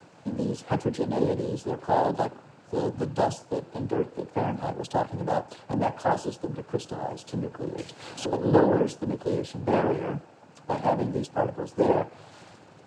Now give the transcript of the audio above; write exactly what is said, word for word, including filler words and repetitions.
these heterogeneities that call like the, the dust that, and dirt that Fahrenheit was talking about, and that causes them to crystallize, to nucleate. So it lowers the nucleation barrier by having these particles there.